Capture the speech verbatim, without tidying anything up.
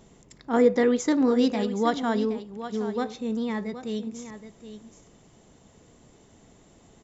Or the recent movie that you watch, or you you watch any other things?